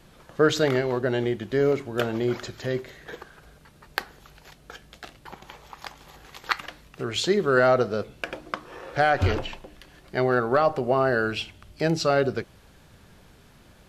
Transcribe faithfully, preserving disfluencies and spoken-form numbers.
First thing that we're going to need to do is we're going to need to take the receiver out of the package, and we're going to route the wires inside of the